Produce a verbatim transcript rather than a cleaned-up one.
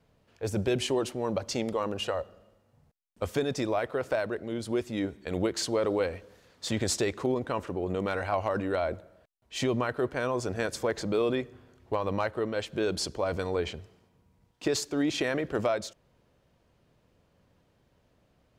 as the bib shorts worn by Team Garmin Sharp. Affinity Lycra fabric moves with you and wicks sweat away, so you can stay cool and comfortable no matter how hard you ride. Shield micro panels enhance flexibility, while the micro mesh bibs supply ventilation. KISS three chamois provides